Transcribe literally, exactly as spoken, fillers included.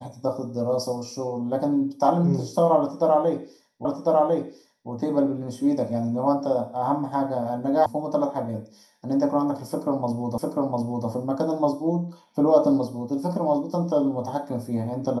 تحت ضغط الدراسة والشغل، لكن بتتعلم أنت إمم. تشتغل على اللي تقدر عليه ولا تقدر عليه، وتقبل باللي مش في إيدك، يعني اللي هو أنت أهم حاجة النجاح مفهومه تلات حاجات، إن أنت يكون عندك الفكرة المضبوطة، الفكرة المضبوطة في المكان المضبوط في الوقت المضبوط، الفكرة المضبوطة أنت المتحكم فيها، أنت